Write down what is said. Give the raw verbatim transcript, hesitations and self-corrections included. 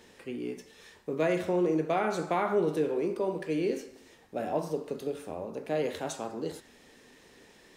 creëert. Waarbij je gewoon in de basis een paar honderd euro inkomen creëert, waar je altijd op kan terugvallen. Dan kan je gas, water, licht